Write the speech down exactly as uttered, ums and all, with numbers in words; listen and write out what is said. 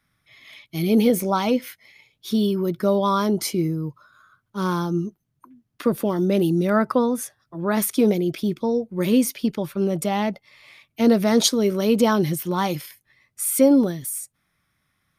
And in his life, he would go on to um, perform many miracles, rescue many people, raise people from the dead, and eventually lay down his life sinless